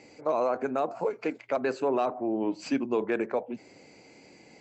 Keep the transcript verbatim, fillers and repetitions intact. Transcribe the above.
Não, a Náutico foi quem cabeçou lá com o Ciro Nogueira, que é o